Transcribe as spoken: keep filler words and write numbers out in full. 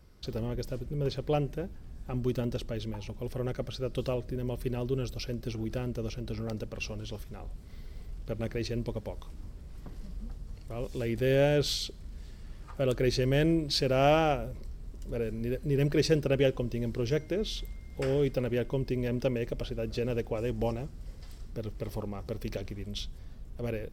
També en aquesta mateixa planta amb vuitanta espais més, el qual farà una capacitat total, tindrem al final d'unes dos-centes vuitanta a dos-centes noranta persones al final, per anar creixent a poc a poc. La idea és, el creixement serà, anirem creixent tan aviat com tinguem projectes o tan aviat com tinguem també capacitat gent adequada i bona per formar, per ficar aquí dins. A veure,